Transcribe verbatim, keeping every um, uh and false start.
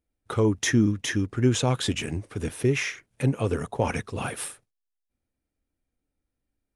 C O two to produce oxygen for the fish and other aquatic life.